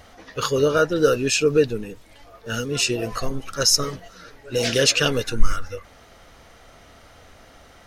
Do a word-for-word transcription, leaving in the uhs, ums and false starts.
به خدا قدر داریوش رو بدونید. به همین شیرین کام قسم لنگش کمه تو مردا.